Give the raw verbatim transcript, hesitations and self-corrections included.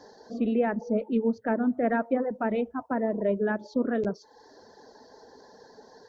reconciliarse y buscaron terapia de pareja para arreglar su relación.